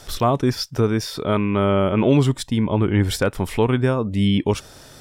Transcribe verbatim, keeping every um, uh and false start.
slaat is, dat is een, uh, een onderzoeksteam aan de Universiteit van Florida, die